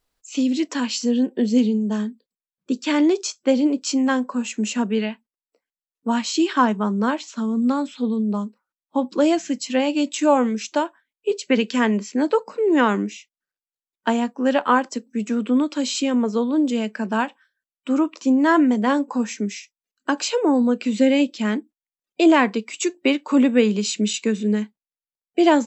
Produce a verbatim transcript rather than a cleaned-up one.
Sivri taşların üzerinden, dikenli çitlerin içinden koşmuş habire. Vahşi hayvanlar sağından solundan hoplaya sıçraya geçiyormuş da hiçbiri kendisine dokunmuyormuş. Ayakları artık vücudunu taşıyamaz oluncaya kadar durup dinlenmeden koşmuş. Akşam olmak üzereyken ileride küçük bir kulübe ilişmiş gözüne. Biraz